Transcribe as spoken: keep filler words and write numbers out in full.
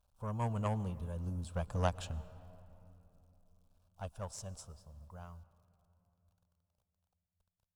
For a moment only did I lose recollection. I fell senseless on the ground.